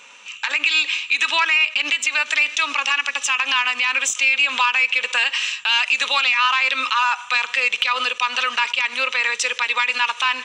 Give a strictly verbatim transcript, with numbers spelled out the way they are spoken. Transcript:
അല്ലെങ്കിൽ ഇതുപോലെ എൻ്റെ ജീവിതത്തിലെ ഏറ്റവും പ്രധാനപ്പെട്ട ചടങ്ങാണ് ഞാനൊരു സ്റ്റേഡിയം വാടകയ്ക്കെടുത്ത് ഇതുപോലെ ആറായിരം പേർക്ക് ഇരിക്കാവുന്ന ഒരു പന്തലുണ്ടാക്കി അഞ്ഞൂറ് പേരെ വെച്ചൊരു പരിപാടി നടത്താൻ